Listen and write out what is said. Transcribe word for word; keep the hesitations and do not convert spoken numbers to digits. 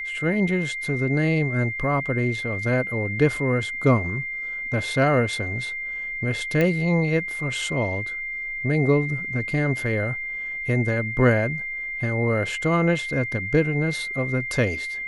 Strangers to the name and properties of that odoriferous gum, the Saracens, mistaking it for salt, mingled the camphor in their bread, and were astonished at the bitterness of the taste.